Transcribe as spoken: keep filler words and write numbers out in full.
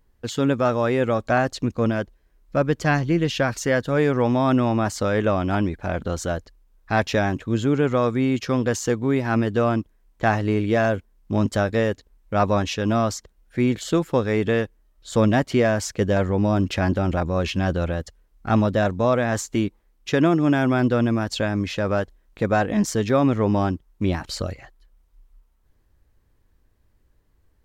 تسلسل وقایع را قطع می کند و به تحلیل شخصیت‌های رمان و مسائل آنان می‌پردازد. هرچند حضور راوی چون قصه‌گوی همدان، تحلیلگر، منتقد، روانشناس، فیلسوف و غیره سنتی است که در رمان چندان رواج ندارد، اما در بار هستی چنان هنرمندانه مطرح می‌شود که بر انسجام رمان می‌افزاید.